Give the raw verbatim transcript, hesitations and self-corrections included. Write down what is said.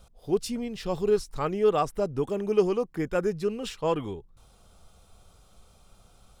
হো চি মিন শহরের স্থানীয় রাস্তার দোকানগুলো হল ক্রেতাদের জন্য স্বর্গ।